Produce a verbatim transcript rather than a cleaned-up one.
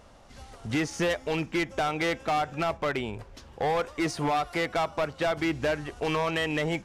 जिससे उनकी टांगें काटना पड़ी और इस वाक़े का पर्चा भी दर्ज उन्होंने नहीं